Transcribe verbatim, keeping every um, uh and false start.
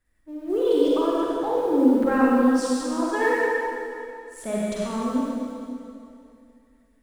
"We are the only brownies, Father," said Tommy.